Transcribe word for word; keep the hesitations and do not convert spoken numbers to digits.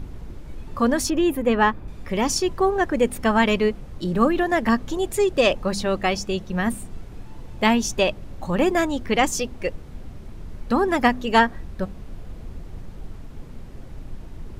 このシリーズではクラシック音楽で使われるいろいろな楽器についてご紹介していきます。題してこれ何クラシック。どんな楽器がど